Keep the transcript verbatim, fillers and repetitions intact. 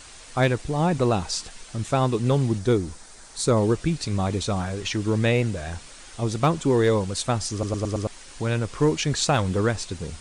I had applied the last, and found that none would do, so, repeating my desire that she would remain there, I was about to hurry home as fast as I when an approaching sound arrested me.